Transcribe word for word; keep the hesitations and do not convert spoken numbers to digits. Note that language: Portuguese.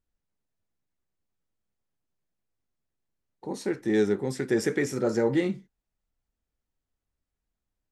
Com certeza, com certeza. Você pensa em trazer alguém?